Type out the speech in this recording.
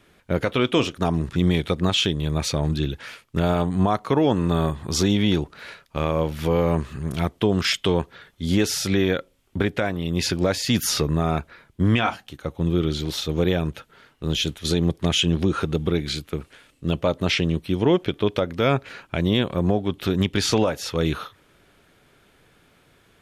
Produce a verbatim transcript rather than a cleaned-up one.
которые тоже к нам имеют отношение на самом деле. Макрон заявил в, о том, что если Британия не согласится на мягкий, как он выразился, вариант, значит, взаимоотношений выхода Брексита по отношению к Европе, то тогда они могут не присылать своих